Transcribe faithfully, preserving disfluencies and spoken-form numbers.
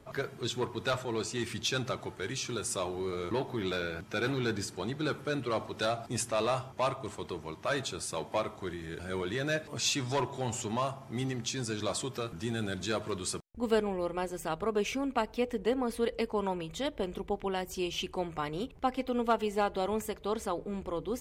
că își vor putea folosi eficient acoperișurile sau locurile, terenurile disponibile pentru a putea instala parcuri fotovoltaice sau parcuri eoliene și vor consuma minim cincizeci la sută din energia produsă. Guvernul urmează să aprobe și un pachet de măsuri economice pentru populație și companii. Pachetul nu va viza doar un sector sau un produs,